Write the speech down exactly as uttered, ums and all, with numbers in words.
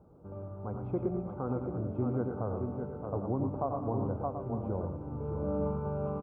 My chicken, turnip, and ginger curry, a one-pot wonder, enjoy.